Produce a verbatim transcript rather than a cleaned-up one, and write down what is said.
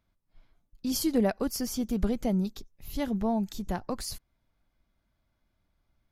Issu de la haute société britannique, Firbank quitta Oxford